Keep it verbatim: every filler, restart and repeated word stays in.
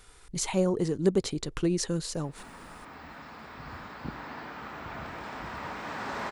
Miss Hale is at liberty to please herself.